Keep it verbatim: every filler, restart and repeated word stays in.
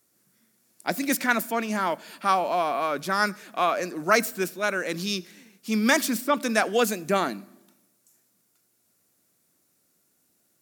I think it's kind of funny how, how uh, uh, John uh, writes this letter, and he, he mentions something that wasn't done.